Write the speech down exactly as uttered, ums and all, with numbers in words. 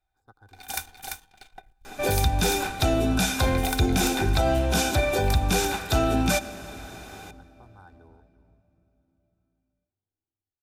Pamalo.